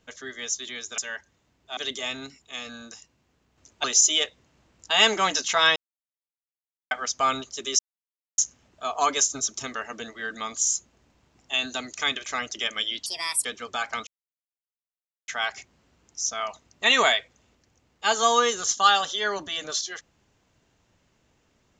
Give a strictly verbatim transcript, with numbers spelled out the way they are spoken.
the previous videos that are uh, it again and really see it. I am going to try and respond to these. Uh, August and September have been weird months, and I'm kind of trying to get my YouTube schedule back on track. So, anyway, as always, this file here will be in the